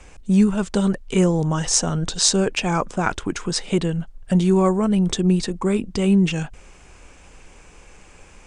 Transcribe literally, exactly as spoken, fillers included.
You have done ill, my son, to search out that which was hidden, and you are running to meet a great danger.